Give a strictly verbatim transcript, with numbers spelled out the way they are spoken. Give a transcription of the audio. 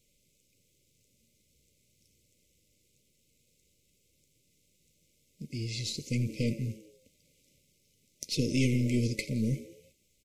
The easiest thing painting. It's out here in view of the camera.